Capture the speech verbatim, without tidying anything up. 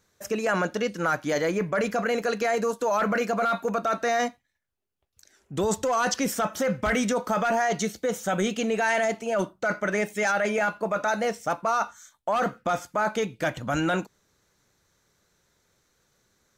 इसके लिए आमंत्रित ना किया जाए। ये बड़ी खबरें निकल के आई दोस्तों। और बड़ी खबर आपको बताते हैं दोस्तों, आज की सबसे बड़ी जो खबर है जिसपे सभी की निगाहें रहती हैं, उत्तर प्रदेश से आ रही है। आपको बता दें, सपा और बसपा के गठबंधन